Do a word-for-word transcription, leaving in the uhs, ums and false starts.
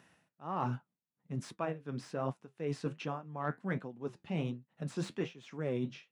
Ah! In spite of himself, the face of John Mark wrinkled with pain and suspicious rage.